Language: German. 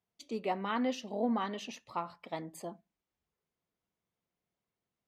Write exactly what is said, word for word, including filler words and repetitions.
die germanisch-romanische Sprachgrenze.